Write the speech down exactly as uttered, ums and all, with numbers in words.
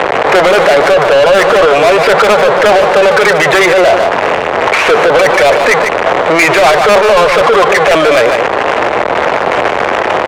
ଯେତେବେଳେ ତାଙ୍କ ଦଳ ଏକ ରୋମାଞ୍ଚକର ପ୍ରତ୍ୟାବର୍ତ୍ତନ କରି ବିଜୟୀ ହେଲା ସେତେବେଳେ କାର୍ତ୍ତିକ ନିଜ ଆକର୍ଣ୍ଣ ହସକୁ ରୋକି ପାରିଲେ ନାହିଁ।